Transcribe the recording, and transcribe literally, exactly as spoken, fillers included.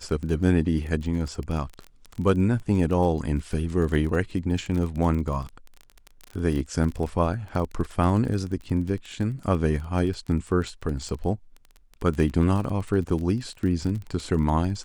of divinity hedging us about, but nothing at all in favor of a recognition of one God. They exemplify how profound is the conviction of a highest and first principle, but they do not offer the least reason to surmise